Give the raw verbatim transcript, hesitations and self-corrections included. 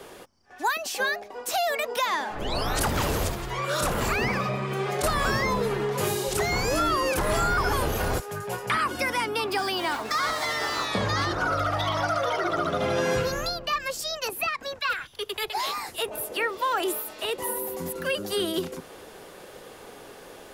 One shrunk, two to go. After them, Ninjalino! We need that machine to zap me back. It's your voice. It's squeaky.